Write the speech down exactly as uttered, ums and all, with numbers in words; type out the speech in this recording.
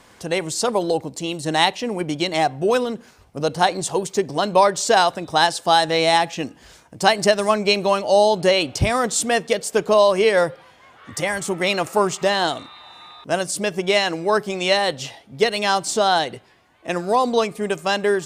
Today for several local teams in action, we begin at Boylan, where the Titans hosted Glenbard South in Class five A action. The Titans had the run game going all day. Terrence Smith gets the call here. Terrence will gain a first down. Then it's Smith again, working the edge, getting outside, and rumbling through defenders.